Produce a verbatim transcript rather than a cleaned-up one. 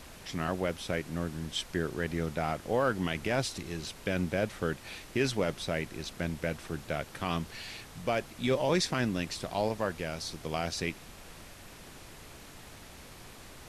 on our website, northern spirit radio dot org. My guest is Ben Bedford. His website is ben bedford dot com. But you'll always find links to all of our guests at the last eight